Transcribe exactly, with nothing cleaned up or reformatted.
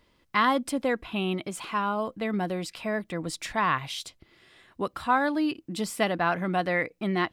Add to their pain is how their mother's character was trashed. What Carly just said about her mother in that